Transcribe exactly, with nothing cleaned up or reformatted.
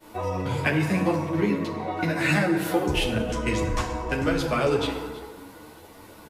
And you think, well, really, you know, how fortunate is that? And most biology